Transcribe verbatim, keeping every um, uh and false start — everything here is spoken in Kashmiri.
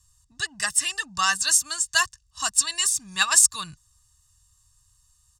بہٕ گژھے نہٕ بازرس منٛز تتھ ہۄژوٕنس مٮ۪وس کُن۔